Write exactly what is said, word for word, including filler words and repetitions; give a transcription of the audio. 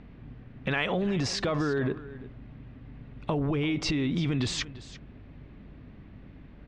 And I only discovered a way to even describe